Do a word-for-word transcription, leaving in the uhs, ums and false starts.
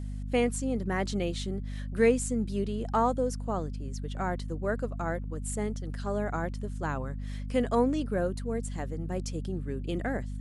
Fancy and imagination, grace and beauty, all those qualities which are to the work of art what scent and color are to the flower, can only grow towards heaven by taking root in earth.